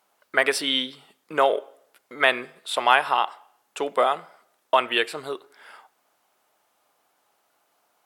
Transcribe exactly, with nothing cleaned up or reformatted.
Man kan sige, når man som mig har to børn og en virksomhed,